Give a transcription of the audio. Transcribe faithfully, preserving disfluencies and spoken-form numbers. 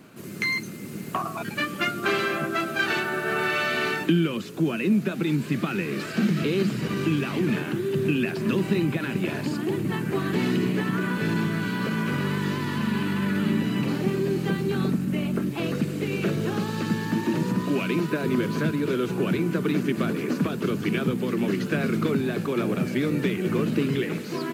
Los cuarenta principales. Es la una, las doce en Canarias. cuarenta aniversario de los cuarenta principales, patrocinado por Movistar con la colaboración de El Corte Inglés.